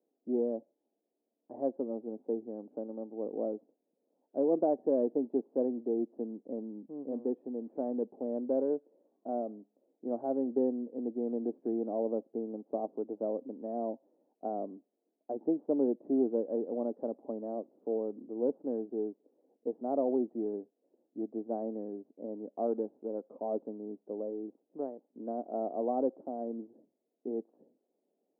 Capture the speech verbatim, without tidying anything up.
Yeah. I had something I was going to say here. I'm trying to remember what it was. I went back to, I think, just setting dates and, and mm-hmm. ambition and trying to plan better. Um, you know, having been in the game industry and all of us being in software development now, um, I think some of it, too, is I, I want to kind of point out for the listeners is it's not always your your designers and your artists that are causing these delays. Right. Not, uh, a lot of times it's